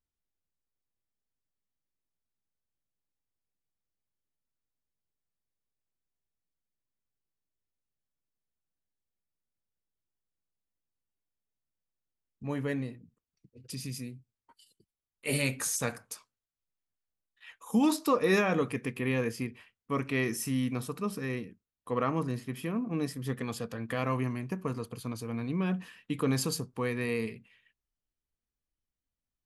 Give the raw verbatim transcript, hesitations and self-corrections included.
Muy bien. Sí, sí, sí. Exacto. Justo era lo que te quería decir, porque si nosotros eh, cobramos la inscripción, una inscripción que no sea tan cara, obviamente, pues las personas se van a animar y con eso se puede.